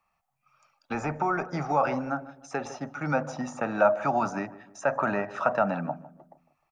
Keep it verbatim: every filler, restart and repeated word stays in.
Les épaules ivoirines, celle-ci plus maties, celle-là plus rosée, s'accolaient fraternellement.